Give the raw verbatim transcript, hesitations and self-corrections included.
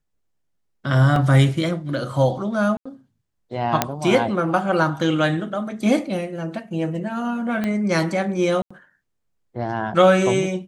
À, vậy thì em cũng đỡ khổ đúng không? Dạ Học đúng triết rồi. mà bắt đầu làm tự luận lúc đó mới chết, rồi làm trắc nghiệm thì nó nó nhàn cho em nhiều. Dạ rồi. cũng